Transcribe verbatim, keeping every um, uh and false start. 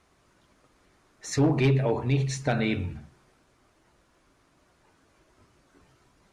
So geht auch nichts daneben.